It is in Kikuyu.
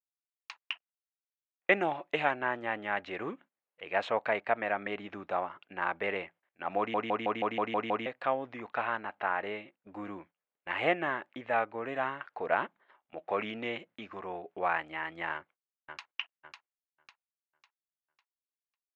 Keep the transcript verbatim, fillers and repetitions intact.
Ĩno ĩhana nyanya njĩru, ĩgacoka ĩkamera mĩri thutha na mbere, na mũri kaũthiũ kahana tarĩ nguru, na hena ithangũ rĩrakũra mũkori-inĩ igũrũ wa nyanya.